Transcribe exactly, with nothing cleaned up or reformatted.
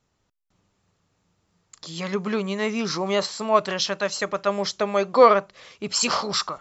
я люблю ненавижу у меня смотришь это все потому что мой город и психушка